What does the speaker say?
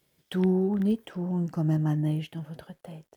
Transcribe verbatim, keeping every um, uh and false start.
tourne et tourne comme un manège dans votre tête.